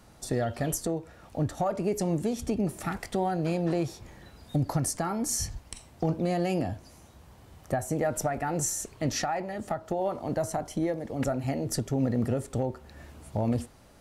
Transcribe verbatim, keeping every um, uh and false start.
Ja, kennst du. Und heute geht es um einen wichtigen Faktor, nämlich um Konstanz und mehr Länge. Das sind ja zwei ganz entscheidende Faktoren und das hat hier mit unseren Händen zu tun, mit dem Griffdruck. Ich freue mich.